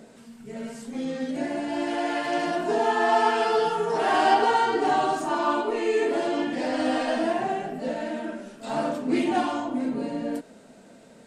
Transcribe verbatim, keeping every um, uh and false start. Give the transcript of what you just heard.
Yes, we never, heaven knows how we will get there, but we know we will.